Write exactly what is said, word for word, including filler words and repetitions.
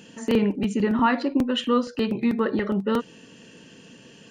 sehen, wie Sie den heutigen Beschluss gegenüber Ihren Bürgern